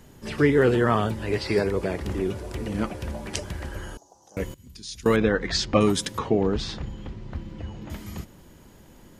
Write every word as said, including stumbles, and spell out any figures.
Three earlier on. I guess you got to go back and do. Yep. Destroy their exposed cores.